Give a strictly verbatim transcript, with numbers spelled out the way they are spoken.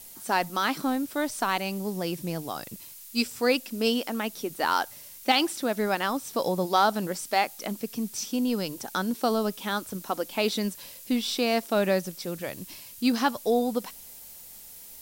outside my home for a sighting will leave me alone. You freak me and my kids out. Thanks to everyone else for all the love and respect and for continuing to unfollow accounts and publications who share photos of children. You have all the